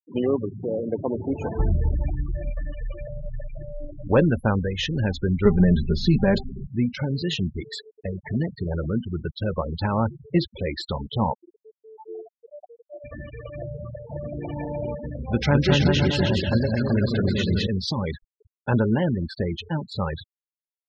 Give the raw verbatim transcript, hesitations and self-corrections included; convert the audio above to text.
renewables uh, in the coming future. When the foundation has been driven into the seabed, the transition piece, a connecting element with the turbine tower, is placed on top. The transition piece has electrical installations inside and a landing stage outside.